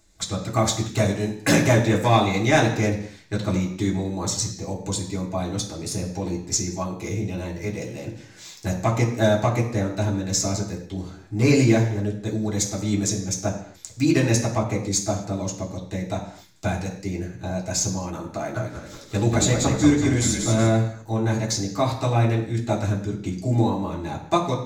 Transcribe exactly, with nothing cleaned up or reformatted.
kaksituhattakaksikymmentä käydyn, käytyjen vaalien jälkeen, jotka liittyy muun muassa sitten opposition painostamiseen, poliittisiin vankeihin ja näin edelleen. Näitä paket, ää, paketteja on tähän mennessä asetettu neljä, ja nyt uudesta viimeisimmästä viidennestä paketista talouspakotteita päätettiin ää, tässä maanantaina. Ja Lukašenkan pyrkimys ää, on nähdäkseni kahtalainen. Yhtäältä hän pyrkii kumoamaan nämä pakotteet.